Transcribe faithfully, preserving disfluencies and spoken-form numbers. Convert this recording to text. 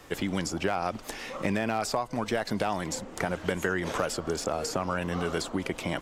if he wins the job. And then uh, sophomore Jackson Dowling's kind of been very impressive this uh, summer and into this week of camp.